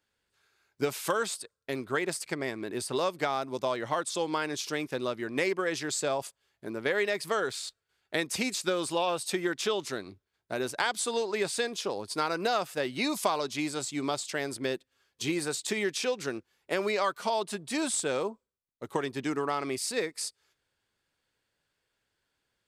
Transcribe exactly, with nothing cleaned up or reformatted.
The first and greatest commandment is to love God with all your heart, soul, mind, and strength, and love your neighbor as yourself. In the very next verse, and teach those laws to your children. That is absolutely essential. It's not enough that you follow Jesus. You must transmit Jesus to your children. And we are called to do so, according to Deuteronomy six,